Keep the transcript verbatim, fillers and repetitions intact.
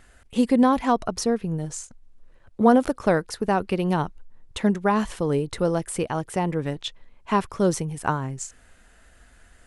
He could not help observing this. One of the clerks, without getting up, turned wrathfully to Alexei Alexandrovitch, half closing his eyes.